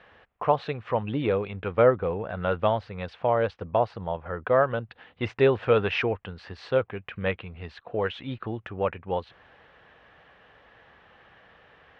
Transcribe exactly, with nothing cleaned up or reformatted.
Crossing from Leo into Virgo and advancing as far as the bosom of her garment, he still further shortens his circuit, making his course equal to what it was